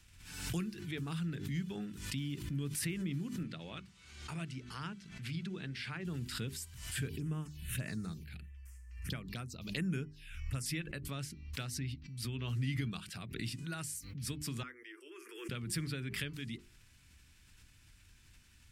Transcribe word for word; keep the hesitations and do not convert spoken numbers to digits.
Und wir machen eine Übung, die nur zehn Minuten dauert, aber die Art, wie du Entscheidungen triffst, für immer verändern kann. Ja, und ganz am Ende passiert etwas, das ich so noch nie gemacht habe. Ich lasse sozusagen die Hosen runter, beziehungsweise krempel die